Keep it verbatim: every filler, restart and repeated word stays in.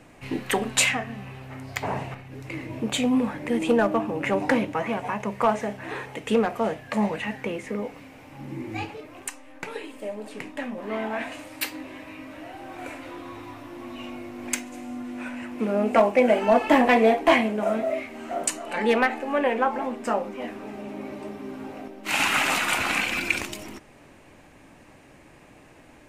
早餐。chuyên mua từ thì nó có hùng rong cây bảo thế là ba tổ co sao từ thì mà có ở to của cha tê số để một chịu tăng một nơi mà nó tàu tên này nó tăng cái gì tay nó cái gì mà tôi muốn này lóc lóc trầu thế